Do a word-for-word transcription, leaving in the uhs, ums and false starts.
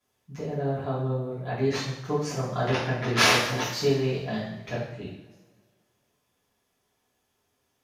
There are, however, additional troops from other countries such as Chile and Turkey.